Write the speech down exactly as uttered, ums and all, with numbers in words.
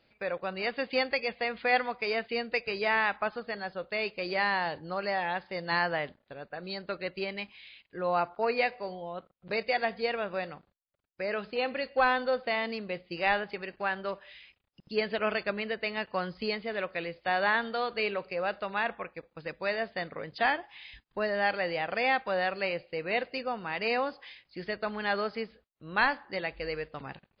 pero cuando ya se siente que está enfermo, que ya siente que ya pasos en la azotea y que ya no le hace nada el tratamiento que tiene, lo apoya con vete a las hierbas, bueno, pero siempre y cuando sean investigadas, siempre y cuando quien se los recomiende tenga conciencia de lo que le está dando, de lo que va a tomar, porque pues se puede hasta enronchar, puede darle diarrea, puede darle este vértigo, mareos, si usted toma una dosis más de la que debe tomar.